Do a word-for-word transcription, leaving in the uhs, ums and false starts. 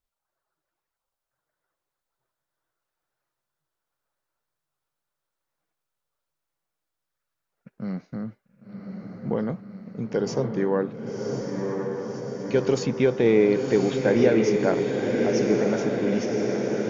Ujú. Bueno, interesante igual. ¿Qué otro sitio te, te gustaría visitar? Así que tengas en tu lista.